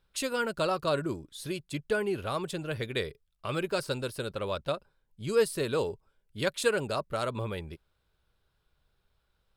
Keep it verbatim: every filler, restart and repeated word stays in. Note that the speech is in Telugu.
యక్షగాన కళాకారుడు శ్రీ చిట్టాణి రామచంద్ర హెగ్డే అమెరికా సందర్శన తర్వాత యుఎస్ఎలో యక్షరంగా ప్రారంభమైంది.